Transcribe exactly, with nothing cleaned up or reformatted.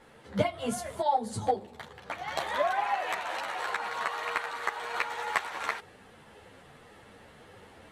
That is false hope.